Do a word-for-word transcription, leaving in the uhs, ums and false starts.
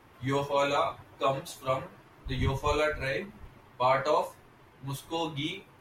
Eufaula comes from the Eufaula tribe, part of Muskogee